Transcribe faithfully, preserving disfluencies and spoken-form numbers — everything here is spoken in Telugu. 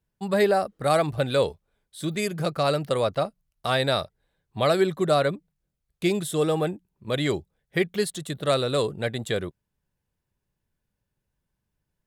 తొంభైల ప్రారంభంలో, సుదీర్ఘ కాలం తర్వాత, ఆయన మళవిల్కూడారం, కింగ్ సోలోమన్ మరియు హిట్ లిస్ట్ చిత్రాలలో నటించారు.